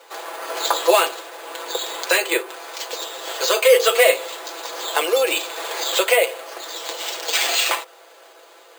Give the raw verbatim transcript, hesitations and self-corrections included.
Go on. Thank you. It's okay, it's okay. I'm Rudy. It's okay.